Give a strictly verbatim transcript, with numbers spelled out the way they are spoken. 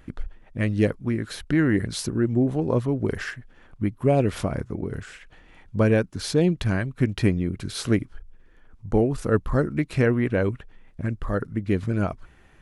and yet we experience the removal of a wish. We gratify the wish, but at the same time continue to sleep. Both are partly carried out and partly given up.